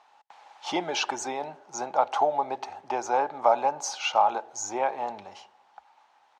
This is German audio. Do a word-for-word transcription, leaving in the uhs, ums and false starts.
Chemisch gesehen sind Atome mit derselben Valenzschale sehr ähnlich.